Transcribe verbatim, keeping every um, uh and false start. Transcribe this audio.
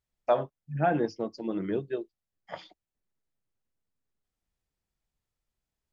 Tava errado nesse final de semana, meu Deus.